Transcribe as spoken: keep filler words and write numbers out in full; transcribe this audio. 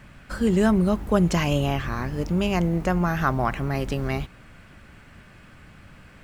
คือเรื่องมันก็กวนใจไงคะคือไม่งั้นจะมาหาหมอทำไมจริงไหม